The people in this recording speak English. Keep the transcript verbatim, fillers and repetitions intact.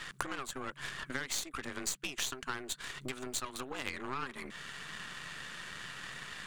Criminals who are very secretive in speech sometimes give themselves away in writing.